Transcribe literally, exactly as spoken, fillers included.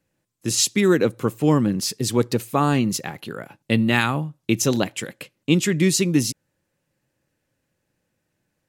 The spirit of performance is what defines Acura, and now it's electric. Introducing the Z-